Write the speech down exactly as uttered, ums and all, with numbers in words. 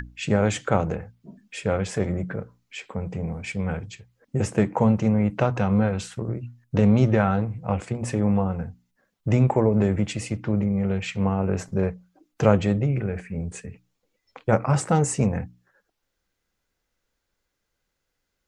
și iarăși cade și iarăși se ridică și continuă și merge. Este continuitatea mersului de mii de ani al ființei umane, dincolo de vicisitudinile și mai ales de tragediile ființei. Iar asta în sine